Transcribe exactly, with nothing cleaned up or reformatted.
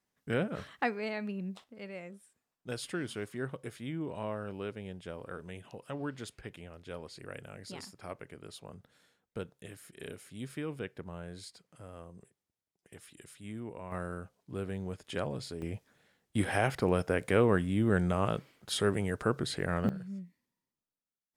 Yeah. I mean, I mean, it is. That's true. So if you're if you are living in jealousy, or I mean, we're just picking on jealousy right now because yeah. that's the topic of this one. But if if you feel victimized, um, if if you are living with jealousy, you have to let that go, or you are not serving your purpose here on mm-hmm. earth.